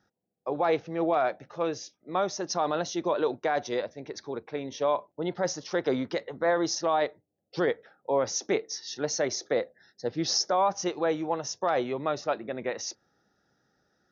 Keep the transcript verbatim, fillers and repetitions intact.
away from your work, because most of the time, unless you've got a little gadget, I think it's called a clean shot, when you press the trigger, you get a very slight drip or a spit. So let's say spit. So if you start it where you want to spray, you're most likely going to get a spit.